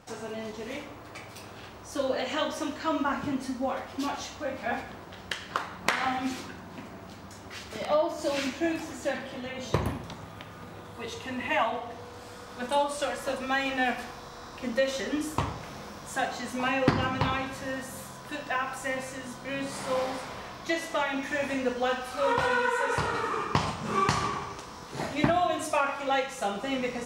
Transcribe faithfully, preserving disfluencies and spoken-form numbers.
as an injury. So it helps them come back into work much quicker. Um, it also improves the circulation, which can help with all sorts of minor conditions, such as mild laminitis, foot abscesses, bruised soles, just by improving the blood flow in the system. You know when Sparky likes something because